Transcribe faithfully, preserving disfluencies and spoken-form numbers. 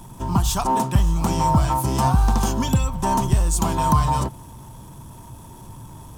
Mash up the thing when you wife, yeah. Me love them, yes, when they wind up.